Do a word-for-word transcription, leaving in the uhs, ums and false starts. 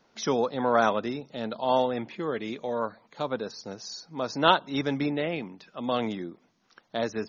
Sexual immorality and all impurity or covetousness must not even be named among you, as is